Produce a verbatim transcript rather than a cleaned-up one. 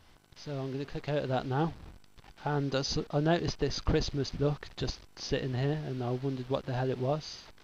So I'm going to click out of that now. And I noticed this Christmas look just sitting here, and I wondered what the hell it was.